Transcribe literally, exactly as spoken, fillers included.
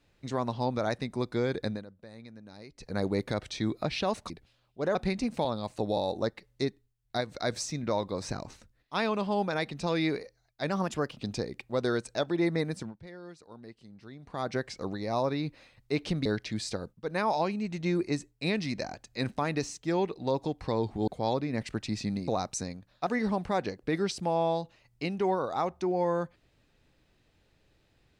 things around the home that I think look good, and then a bang in the night, and I wake up to a shelf, whatever, a painting falling off the wall. Like it, I've I've seen it all go south. I own a home, and I can tell you, I know how much work it can take. Whether it's everyday maintenance and repairs or making dream projects a reality, it can be there to start. But now all you need to do is Angie that and find a skilled local pro who will quality and expertise you need. Collapsing every your home project, big or small, indoor or outdoor.